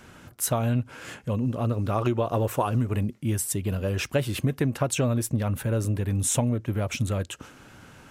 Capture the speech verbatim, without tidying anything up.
Zahlen. Ja, und unter anderem darüber, aber vor allem über den E S C generell spreche ich mit dem Taz-Journalisten Jan Feddersen, der den Songwettbewerb schon seit